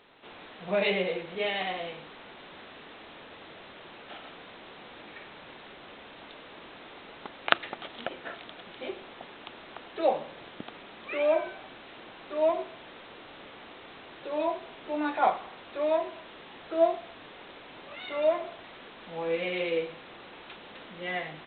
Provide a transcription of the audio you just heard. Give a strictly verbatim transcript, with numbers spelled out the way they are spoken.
Oui, bien. Ici. Tourne. Tourne. Tourne. Tourne. Tourne encore. Tourne. Tourne. Tourne. Oui. Bien.